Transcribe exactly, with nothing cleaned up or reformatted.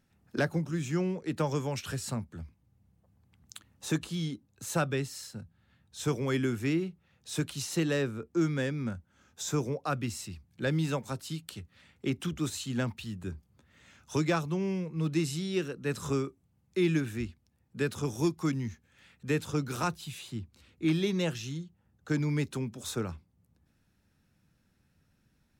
La conclusion est en revanche très simple. Ceux qui s'abaissent seront élevés, ceux qui s'élèvent eux-mêmes seront abaissés. La mise en pratique est tout aussi limpide. Regardons nos désirs d'être élevés, d'être reconnus, d'être gratifiés et l'énergie que nous mettons pour cela.